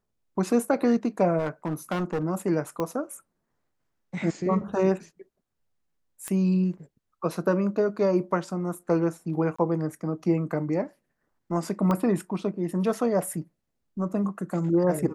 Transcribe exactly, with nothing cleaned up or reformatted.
pues esta crítica constante, ¿no? Hacia las cosas. Sí, sí, Entonces, sí. sí, o sea, también creo que hay personas tal vez igual jóvenes que no quieren cambiar. No sé, como este discurso que dicen, yo soy así, no tengo que cambiar así.